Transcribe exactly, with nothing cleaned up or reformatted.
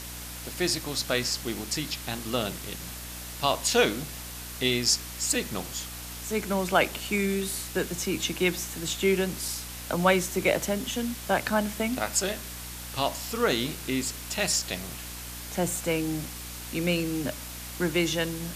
the physical space we will teach and learn in. Part two is signals. Signals like cues that the teacher gives to the students and ways to get attention, that kind of thing. That's it. Part three is testing. Testing, you mean revision